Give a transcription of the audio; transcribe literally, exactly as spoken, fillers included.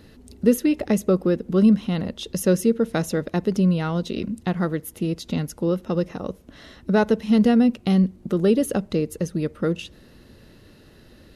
This week, I spoke with William Hanich, Associate Professor of Epidemiology at Harvard's T H Chan School of Public Health, about the pandemic and the latest updates as we approach